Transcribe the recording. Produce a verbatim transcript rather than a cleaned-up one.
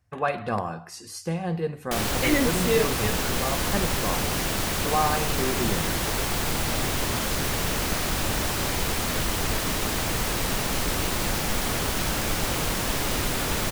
white dogs stand in front of a wooden building while tennis balls fly through the air.